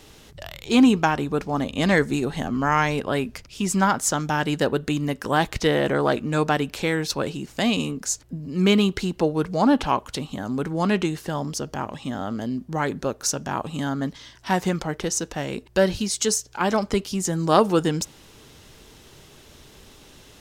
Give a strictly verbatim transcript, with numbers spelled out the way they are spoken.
anybody would want to interview him, right? Like, he's not somebody that would be neglected or like nobody cares what he thinks. Many people would want to talk to him, would want to do films about him and write books about him and have him participate. But he's just, I don't think he's in love with him.